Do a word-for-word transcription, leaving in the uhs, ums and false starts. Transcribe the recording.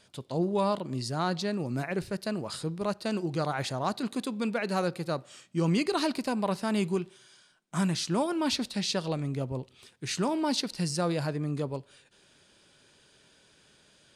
تطور مزاجا ومعرفة وخبرة، وقرأ عشرات الكتب من بعد هذا الكتاب. يوم يقرأ هالكتاب مرة ثانية يقول أنا شلون ما شفت هالشغلة من قبل، شلون ما شفت هالزاوية هذه من قبل.